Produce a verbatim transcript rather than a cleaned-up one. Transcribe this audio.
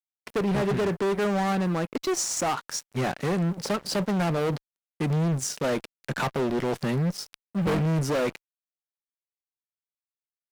that he had to get a bigger one, and like it just sucks. Yeah, and so, something that old, it needs like a couple little things. Mm-hmm. It needs like